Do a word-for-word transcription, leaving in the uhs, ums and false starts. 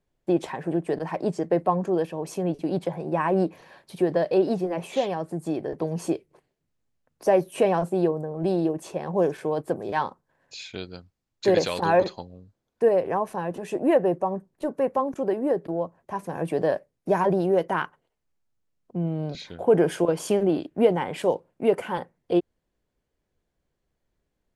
自己阐述，就觉得他一直被帮助的时候，心里就一直很压抑，就觉得哎，一直在炫耀自己的东西，在炫耀自己有能力、有钱，或者说怎么样。是的，这个角度不同。对，然后反而就是越被帮就被帮助的越多，他反而觉得压力越大，嗯，或者说心里越难受，越看哎